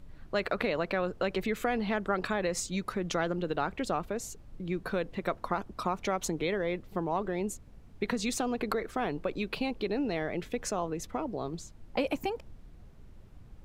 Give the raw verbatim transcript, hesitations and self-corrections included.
like, okay, like I was, like if your friend had bronchitis, you could drive them to the doctor's office. You could pick up cough drops and Gatorade from Walgreens because you sound like a great friend, but you can't get in there and fix all these problems. I, I think